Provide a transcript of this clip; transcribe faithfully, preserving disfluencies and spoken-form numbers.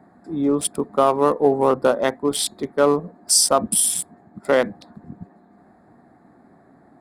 used to cover over the acoustical substrate.